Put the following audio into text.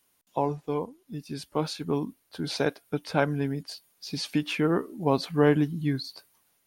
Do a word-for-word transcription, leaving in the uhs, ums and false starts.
Although it is possible to set a time limit, this feature was rarely used.